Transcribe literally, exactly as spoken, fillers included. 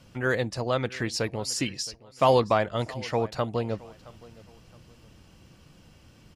and telemetry signals ceased, followed by an uncontrolled tumbling of